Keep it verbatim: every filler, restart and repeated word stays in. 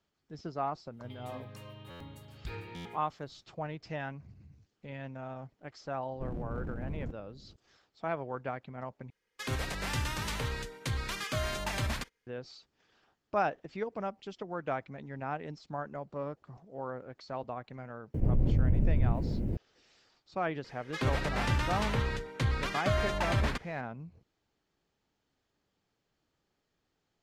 this is awesome. And uh, Office twenty ten in uh, Excel or Word or any of those. So I have a Word document open here. This. But if you open up just a Word document and you're not in Smart Notebook or an Excel document or Publish or anything else, so I just have this open on its own. If I pick up a pen